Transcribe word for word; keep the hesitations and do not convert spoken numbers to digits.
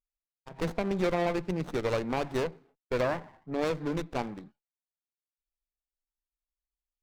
Aquesta millora en la definició de la imatge, però, no és l'únic canvi.